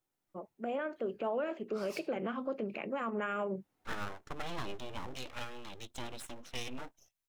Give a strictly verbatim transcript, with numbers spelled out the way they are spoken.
Ờ, bé nó từ chối á, thì tôi nghĩ chắc là nó không có tình cảm với ông đâu. Ờ, có mấy lần tôi rủ đi ăn này, đi chơi, đi xem phim á,